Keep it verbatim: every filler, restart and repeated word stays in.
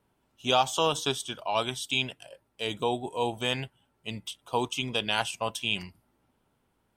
He also assisted Augustine Eguavoen in coaching the national team.